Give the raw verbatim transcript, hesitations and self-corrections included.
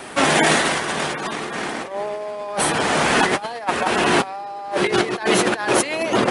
Terus ya, ya, uh, di instansi-instansi